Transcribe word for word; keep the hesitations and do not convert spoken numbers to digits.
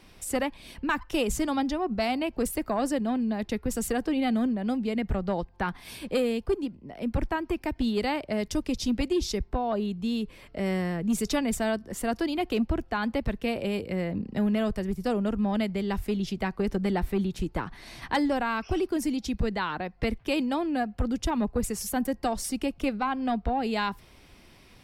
ma che se non mangiamo bene queste cose non, cioè questa serotonina non, non viene prodotta, e quindi è importante capire eh, ciò che ci impedisce poi di, eh, di secrete serotonina, che è importante perché è, eh, è un neurotrasmettitore, un ormone della felicità, detto della felicità. Allora, quali consigli ci puoi dare perché non produciamo queste sostanze tossiche che vanno poi a